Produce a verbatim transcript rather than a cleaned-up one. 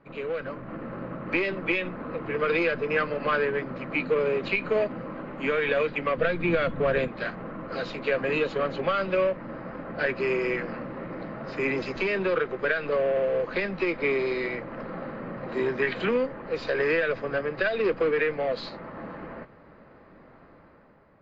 Que bueno, bien, bien, el primer día teníamos más de veintipico de chicos y hoy la última práctica cuarenta. Así que a medida se van sumando, hay que seguir insistiendo, recuperando gente que de, del club, esa es la idea, lo fundamental, y después veremos